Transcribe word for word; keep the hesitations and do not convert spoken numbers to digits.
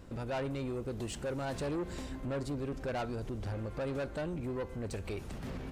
ભગાડીને યુવકે દુષ્કર્મ આચર્યું. મરજી વિરુદ્ધ કરાવ્યું હતું ધર્મ પરિવર્તન. યુવક નજરકેદ.